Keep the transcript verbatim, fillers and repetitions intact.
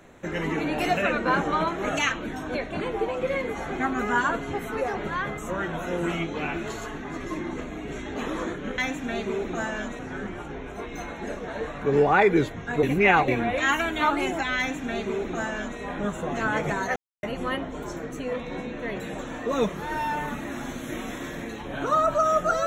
Can you get it from above, Mom? Yeah. Here, get in, get in, get in. From above? Before the wax? Or before we eat wax. Eyes may be closed. The light is okay. out. I don't know, his eyes may be closed. We're fine. No, I got it. Ready? One, two, three. Hello.